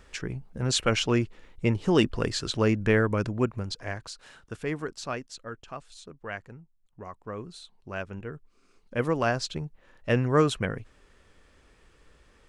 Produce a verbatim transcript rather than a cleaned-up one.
tree, and especially in hilly places laid bare by the woodman's axe. The favorite sites are tufts of bracken, rock rose, lavender, everlasting, and rosemary.